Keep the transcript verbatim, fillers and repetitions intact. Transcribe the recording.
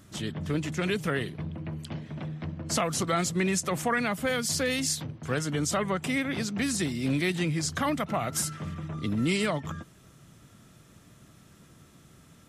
twenty twenty-three. South Sudan's Minister of Foreign Affairs says President Salva Kiir is busy engaging his counterparts in New York